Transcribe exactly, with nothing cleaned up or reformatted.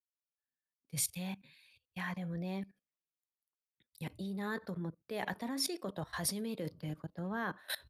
ですね。いや、でもね、いや、いいなと思って、新しいことを始めるっていうことは、